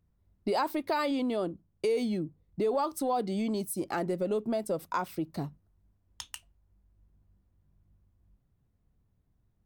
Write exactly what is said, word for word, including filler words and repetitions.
The African Union (A U) dey work toward the unity and development of Africa.